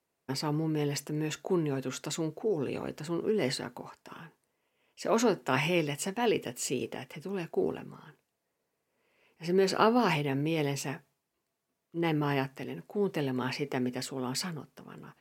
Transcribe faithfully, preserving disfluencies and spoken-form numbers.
Se on mun mielestä myös kunnioitusta sun kuulijoita, sun yleisöä kohtaan. Se osoittaa heille, että sä välität siitä, että he tulee kuulemaan. Ja se myös avaa heidän mielensä, näin mä ajattelen, kuuntelemaan sitä, mitä sulla on sanottavana.